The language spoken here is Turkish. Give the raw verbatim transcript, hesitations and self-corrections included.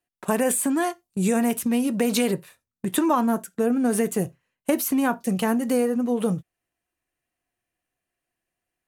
parasını yönetmeyi becerip, bütün bu anlattıklarımın özeti, hepsini yaptın, kendi değerini buldun.